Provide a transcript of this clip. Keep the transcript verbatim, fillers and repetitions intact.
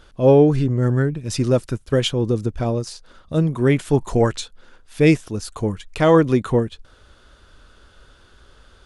"Oh," he murmured as he left the threshold of the palace, "ungrateful court! Faithless court! Cowardly court!